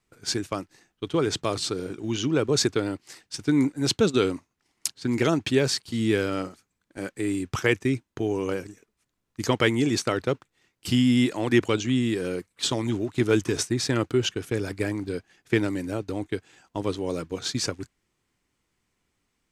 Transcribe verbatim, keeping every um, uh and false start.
C'est le fun. Surtout à l'espace euh, au zoo, là-bas, c'est un, c'est une, une espèce de... C'est une grande pièce qui euh, euh, est prêtée pour euh, les compagnies, les startups, qui ont des produits euh, qui sont nouveaux, qui veulent tester. C'est un peu ce que fait la gang de Phénoména. Donc, euh, on va se voir là-bas. Si ça vous